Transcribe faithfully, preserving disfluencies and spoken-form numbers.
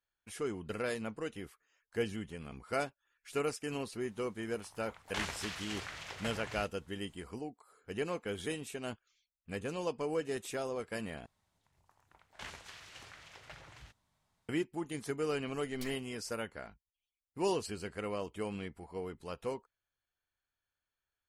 Большой удрай напротив Козютина мха, что раскинул свои топи в верстах в тридцати на закат от Великих Луг, одинокая женщина натянула поводья чалого коня. Вид путницы было немногим менее сорока. Волосы закрывал темный пуховый платок.